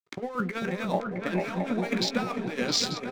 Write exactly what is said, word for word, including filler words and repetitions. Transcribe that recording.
for good health. And the only way to stop this